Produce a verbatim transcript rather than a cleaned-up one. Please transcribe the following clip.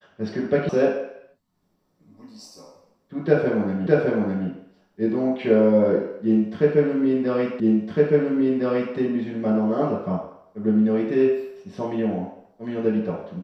Parce que le Pakistan, c'est bouddhiste. Tout à fait, mon ami. Tout à fait, mon ami. Et donc, euh, il y a une très faible minorité, il y a une très faible minorité musulmane en Inde. Enfin, faible minorité, c'est cent millions, hein, cent millions d'habitants.